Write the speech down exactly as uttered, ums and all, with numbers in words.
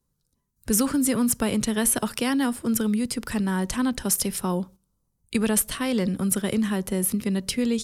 Besuchen Sie uns bei Interesse auch gerne auf unserem YouTube-Kanal Thanatos T V. Über das Teilen unserer Inhalte sind wir natürlich